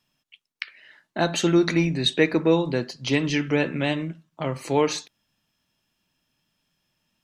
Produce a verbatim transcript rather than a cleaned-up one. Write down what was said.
Absolutely despicable that gingerbread men are forced